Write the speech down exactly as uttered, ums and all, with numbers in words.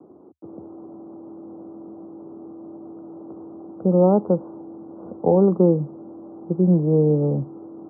Пилатес с Ольгой Рендеевой.